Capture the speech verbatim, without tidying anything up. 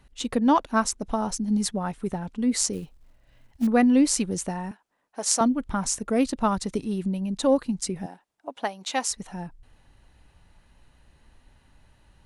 She could not ask the parson and his wife without Lucy, and when Lucy was there, her son would pass the greater part of the evening in talking to her or playing chess with her.